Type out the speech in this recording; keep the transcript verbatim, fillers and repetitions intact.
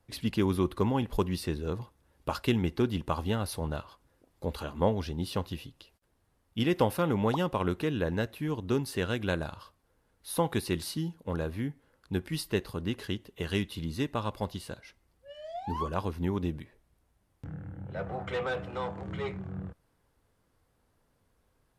expliquer aux autres comment il produit ses œuvres, par quelle méthode il parvient à son art, contrairement au génie scientifique. Il est enfin le moyen par lequel la nature donne ses règles à l'art, sans que celles-ci, on l'a vu, ne puissent être décrites et réutilisées par apprentissage. Nous voilà revenus au début. La boucle est maintenant bouclée.